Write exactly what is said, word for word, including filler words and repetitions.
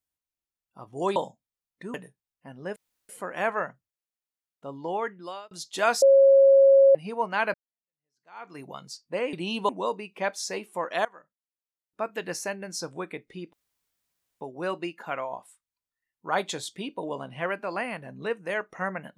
Avoid evil, do good, and live forever. The Lord loves justice, and he will not abandon his godly ones. They evil will be kept safe forever, but the descendants of wicked people will be cut off. Righteous people will inherit the land and live there permanently.